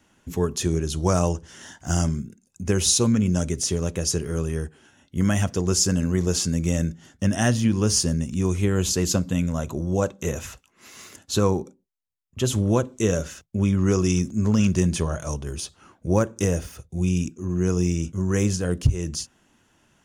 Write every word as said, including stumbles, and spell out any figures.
forward to it as well. Um, there's so many nuggets here. Like I said earlier, you might have to listen and re-listen again. And as you listen, you'll hear us say something like, what if? So just what if we really leaned into our elders? What if we really raised our kids